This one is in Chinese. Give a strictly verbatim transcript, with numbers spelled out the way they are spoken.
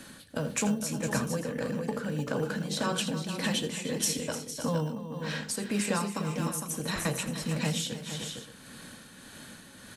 呃中级的岗位的人，不可以的，我肯定是要从低开始学起的，嗯，所以必须要放低姿态，重新开始。